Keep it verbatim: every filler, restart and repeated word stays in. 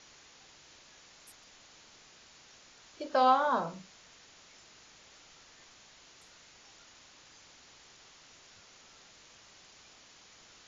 พี่ตอง